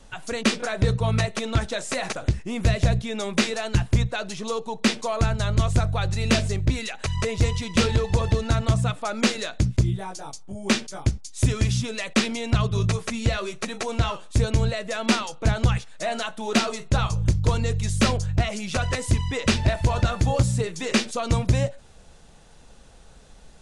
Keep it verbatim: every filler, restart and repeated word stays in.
A frente pra ver como é que nós te acerta. Inveja que não vira na fita dos loucos que cola na nossa quadrilha sem pilha. Tem gente de olho gordo na nossa família. Filha da puta. Seu estilo é criminal, Dudu fiel e tribunal. Cê não leve a mal, pra nós é natural e tal. Conexão R J S P, é foda você ver, só não vê